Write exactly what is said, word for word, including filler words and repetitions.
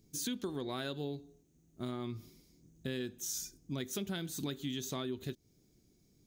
super reliable. Um, it's like sometimes, like you just saw, you'll catch